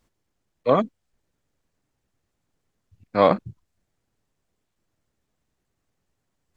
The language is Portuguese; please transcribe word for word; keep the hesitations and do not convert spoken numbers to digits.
Ó, ó.